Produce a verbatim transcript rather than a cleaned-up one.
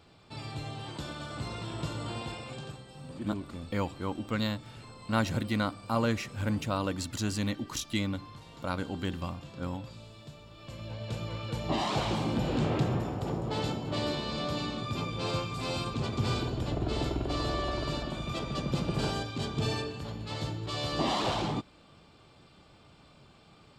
Na, jo, jo, úplně náš hrdina Aleš Hrnčálek z Březiny u Křtin, právě obě dva, jo.